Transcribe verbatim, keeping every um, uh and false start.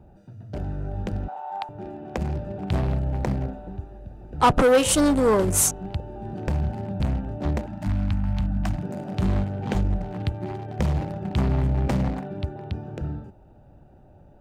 Operational rules.